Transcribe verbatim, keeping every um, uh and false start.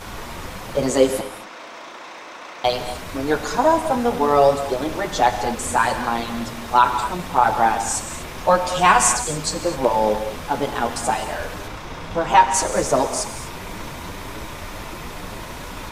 It is a thing. When you're cut off from the world, feeling rejected, sidelined, blocked from progress, or cast into the role of an outsider. Perhaps it results